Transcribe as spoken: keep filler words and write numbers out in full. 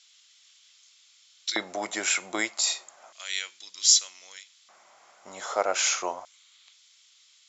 Ты будешь быть, а я буду самой. Нехорошо.